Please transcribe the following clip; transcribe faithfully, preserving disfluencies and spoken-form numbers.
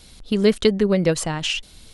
He lifted the window sash.